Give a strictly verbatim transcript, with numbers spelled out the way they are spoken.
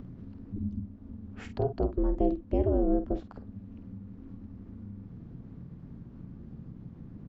Что топ-модель? Первый выпуск.